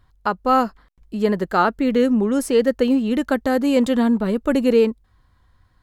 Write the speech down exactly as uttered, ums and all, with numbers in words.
அப்பா, எனது காப்பீடு முழு சேதத்தையும் ஈடுகட்டாது என்று நான் பயப்படுகிறேன்.